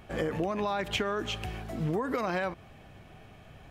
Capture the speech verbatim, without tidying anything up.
At One Life Church, we're going to have